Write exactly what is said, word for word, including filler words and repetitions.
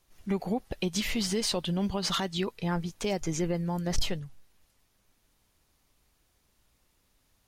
Le groupe est diffusé sur de nombreuses radios et invité à des événements nationaux.